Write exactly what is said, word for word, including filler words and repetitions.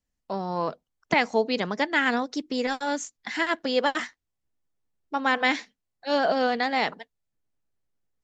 อ๋อแต่โควิดอะมันก็นานแล้วกี่ปีแล้วห้าปีป่ะประมาณไหมเออเออนั่นแหละ